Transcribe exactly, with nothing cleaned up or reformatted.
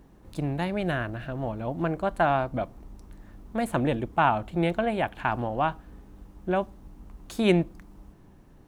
กินได้ไม่นานนะคะหมอแล้วมันก็จะแบบไม่สำเร็จหรือเปล่าทีนี้ก็เลยอยากถามหมอว่าแล้วคีน